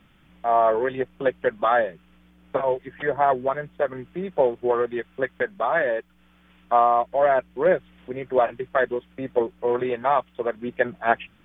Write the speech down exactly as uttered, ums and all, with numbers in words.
are really afflicted by it. So if you have one in seven people who are really afflicted by it uh, or at risk, we need to identify those people early enough so that we can actually